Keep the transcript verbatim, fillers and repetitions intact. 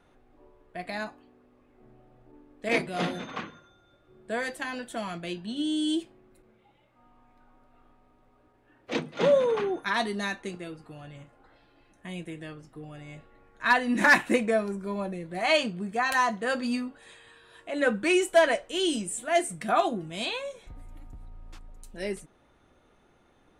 Back out. There you go. Third time the charm, baby. Woo! I did not think that was going in. I didn't think that was going in. I did not think that was going in. But hey, we got our W. And the Beast of the East. Let's go, man. Let's